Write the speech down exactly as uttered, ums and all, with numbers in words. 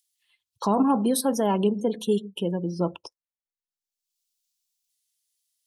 قوامها بيوصل زي عجينة الكيك كده بالظبط.